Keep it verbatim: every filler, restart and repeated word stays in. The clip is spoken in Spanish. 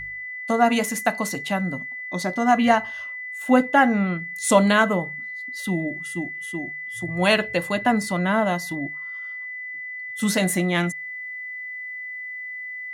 todavía se está cosechando. O sea, todavía fue tan sonado su, su, su, su muerte, fue tan sonada su, sus enseñanzas.